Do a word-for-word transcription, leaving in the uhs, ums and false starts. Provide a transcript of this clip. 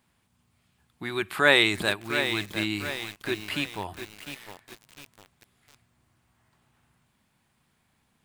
We would pray that we would be good people.